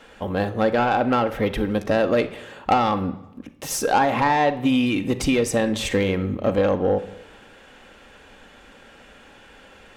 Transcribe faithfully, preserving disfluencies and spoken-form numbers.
Oh man, like I, I'm not afraid to admit that. Like, um, I had the the T S N stream available.